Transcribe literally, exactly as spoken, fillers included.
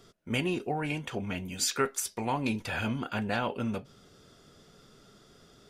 Many Oriental manuscripts belonging to him are now in the